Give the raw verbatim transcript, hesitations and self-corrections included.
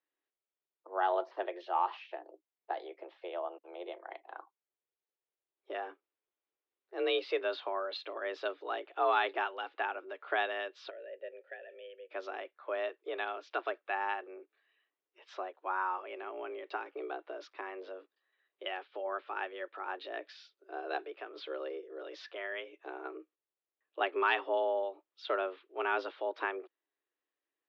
relative exhaustion that you can feel in the medium right now. Yeah. And then you see those horror stories of like, oh, I got left out of the credits, or they didn't credit me because I quit, you know, stuff like that. And it's like, wow, you know, when you're talking about those kinds of, yeah, four or five year projects, uh, that becomes really, really scary. Um, like my whole sort of, when I was a full-time,